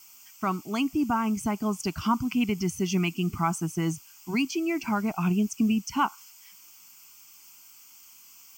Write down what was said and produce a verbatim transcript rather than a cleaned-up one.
From lengthy buying cycles to complicated decision-making processes, reaching your target audience can be tough.